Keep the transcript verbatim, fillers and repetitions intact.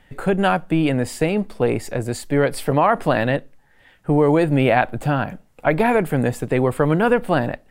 could not be in the same place as the spirits from our planet who were with me at the time. I gathered from this that they were from another planet,